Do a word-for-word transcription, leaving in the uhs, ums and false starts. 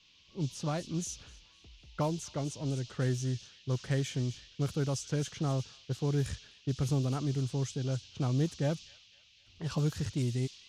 Und zweitens, ganz, ganz andere crazy Location. Ich möchte euch das zuerst schnell, bevor ich die Person dann nicht mehr vorstelle, schnell mitgeben. Ich habe wirklich die Idee,